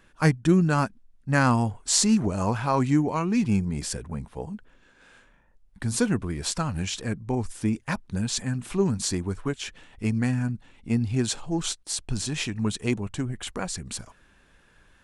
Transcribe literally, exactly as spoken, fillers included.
"I do not now see well how you are leading me," said Wingfold, considerably astonished at both the aptness and fluency with which a man in his host's position was able to express himself.